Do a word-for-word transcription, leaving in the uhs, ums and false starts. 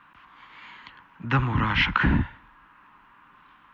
до мурашек